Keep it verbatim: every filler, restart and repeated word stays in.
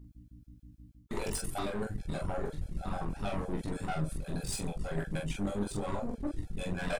It's a firework network. Um, however, we do have a single player adventure mode as well, and that